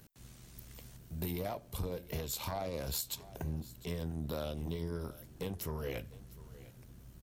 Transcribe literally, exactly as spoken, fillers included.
The output is highest in the near infrared.